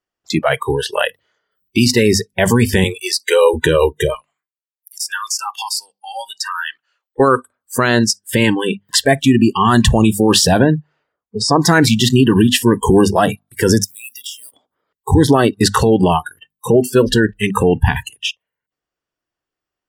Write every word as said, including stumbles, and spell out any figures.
to buy Coors Light. These days, everything is go, go, go. It's nonstop hustle all the time. Work, friends, family, expect you to be on twenty-four seven? Well, sometimes you just need to reach for a Coors Light because it's made to chill. Coors Light is cold lagered, cold filtered, and cold packaged.